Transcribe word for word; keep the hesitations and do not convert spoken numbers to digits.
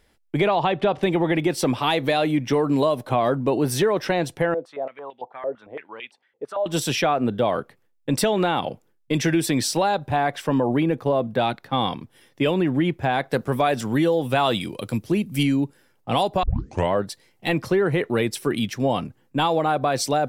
We get all hyped up thinking we're going to get some high-value Jordan Love card, but with zero transparency on available cards and hit rates, it's all just a shot in the dark. Until now, introducing Slab Packs from arena club dot com, the only repack that provides real value, a complete view on all cards, and clear hit rates for each one. Now when I buy Slab